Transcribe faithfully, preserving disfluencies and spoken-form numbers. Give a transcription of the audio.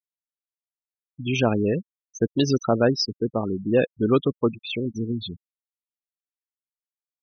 Du Jarrier, cette mise au travail se fait par le biais de l'autoproduction dirigée.